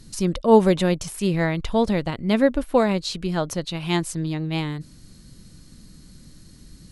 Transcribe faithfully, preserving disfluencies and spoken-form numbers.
seemed overjoyed to see her and told her that never before had she beheld such a handsome young man.